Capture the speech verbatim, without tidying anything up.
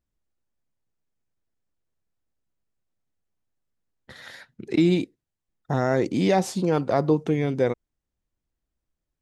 E, ah, e assim, a, a doutrina dela.